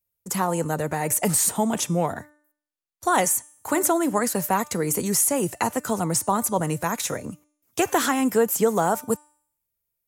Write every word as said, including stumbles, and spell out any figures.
Italian leather bags, and so much more. Plus, Quince only works with factories that use safe, ethical, and responsible manufacturing. Get the high-end goods you'll love with